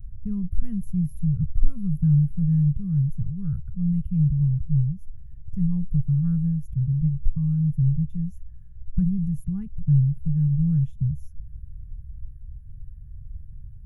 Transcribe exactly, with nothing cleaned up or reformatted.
The old prince used to approve of them for their endurance at work when they came to Bald Hills to help with the harvest or to dig ponds and ditches, but he disliked them for their boorishness.